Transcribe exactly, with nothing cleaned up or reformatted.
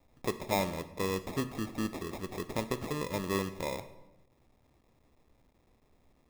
The climate, there are two key features with the temperature and rainfall.